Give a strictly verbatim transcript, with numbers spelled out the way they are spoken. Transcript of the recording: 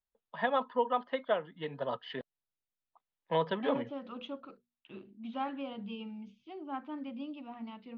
hemen program tekrar yeniden akışıyor. Anlatabiliyor evet, muyum? Evet evet, o çok güzel bir yere değinmişsin. Zaten dediğin gibi hani atıyorum